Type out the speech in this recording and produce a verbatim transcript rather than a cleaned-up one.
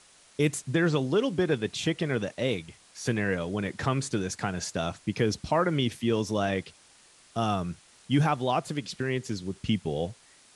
it's there's a little bit of the chicken or the egg scenario when it comes to this kind of stuff, because part of me feels like um, you have lots of experiences with people